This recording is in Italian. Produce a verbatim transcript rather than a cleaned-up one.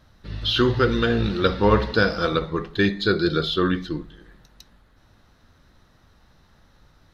Superman la porta alla fortezza della solitudine.